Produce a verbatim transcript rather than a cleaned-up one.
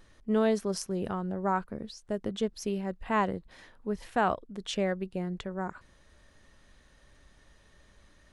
Noiselessly on the rockers that the gypsy had padded with felt, the chair began to rock.